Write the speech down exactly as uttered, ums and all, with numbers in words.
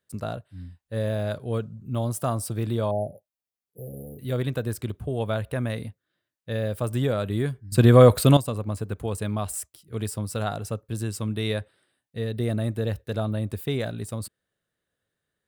sånt där. Mm. Eh, och någonstans så ville jag, eh, jag ville inte att det skulle påverka mig. Eh, fast det gör det ju. Mm. Så det var ju också någonstans att man sätter på sig en mask och liksom så här. Så att precis som det, eh, det ena är inte rätt, det andra är inte fel. Liksom.